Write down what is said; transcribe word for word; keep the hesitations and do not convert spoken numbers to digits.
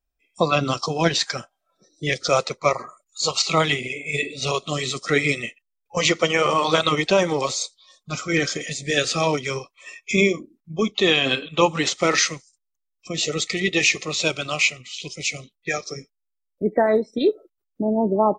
Олена Ковальська, яка тепер з Австралії і заодно із України. Отже, пані Олено, вітаємо вас на хвилях ес бі ес Аудіо. І будьте добрі спершу. Ось розкажіть дещо про себе нашим слухачам. Дякую. Вітаю всіх. Мене звати